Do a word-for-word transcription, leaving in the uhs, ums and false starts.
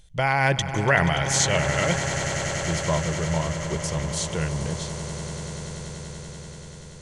Bad grammar, sir, his father remarked with some sternness.